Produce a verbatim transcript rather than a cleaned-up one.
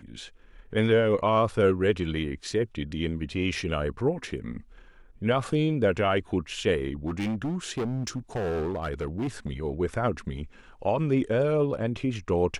and though Arthur readily accepted the invitation I brought him, nothing that I could say would induce him to call, either with me or without me, on the Earl and his daughter